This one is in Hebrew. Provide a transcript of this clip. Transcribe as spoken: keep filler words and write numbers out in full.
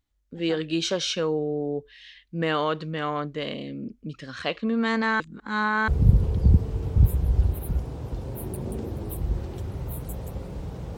והיא הרגישה שהוא מאוד מאוד uh, מתרחק ממנה.